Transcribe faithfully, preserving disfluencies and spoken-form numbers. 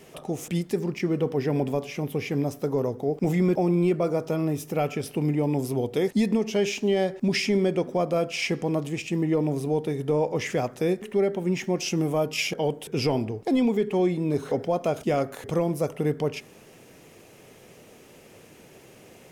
PIT wróciły do poziomu dwa tysiące osiemnastego roku. Mówimy o niebagatelnej stracie stu milionów złotych. Jednocześnie musimy dokładać ponad dwieście milionów złotych do oświaty, które powinniśmy otrzymywać od rządu. Ja nie mówię tu o innych opłatach, jak prąd, za który płacimy